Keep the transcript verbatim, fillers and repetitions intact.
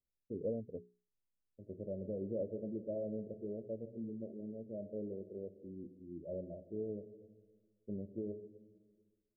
Sí, eran tres. Entonces realmente ahí se hace complicado mientras que vos estás respondiendo uno, se van por el otro, así, y además que tenés que